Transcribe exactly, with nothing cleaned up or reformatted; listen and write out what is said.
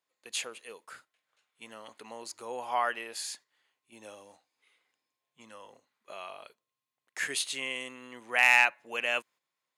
the church ilk. You know, the most go hardest, you know, you know, uh, Christian rap, whatever.